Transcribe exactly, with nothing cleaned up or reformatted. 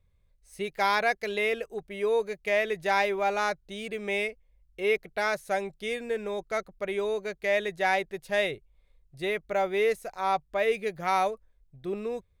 शिकारक लेल उपयोग कयल जाइवला तीरमे एक टा सङ्कीर्ण नोकक प्रयोग कयल जाइत छै जे प्रवेश आ पैघ घाव दुनू।